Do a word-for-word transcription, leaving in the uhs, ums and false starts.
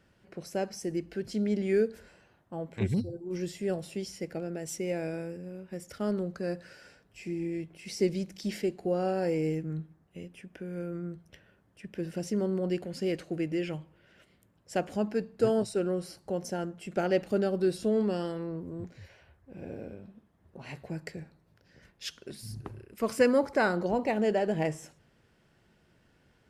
Pour ça, c'est des petits milieux. En plus, Mhm. euh, où je suis en Suisse, c'est quand même assez euh, restreint, donc euh, tu, tu sais vite qui fait quoi et, et tu peux, tu peux facilement demander conseil et trouver des gens. Ça prend un peu de temps D'accord. selon ce- quand c'est un- tu parlais preneur de son, ben, euh, ouais, quoique. Je- Forcément que tu as un grand carnet d'adresses.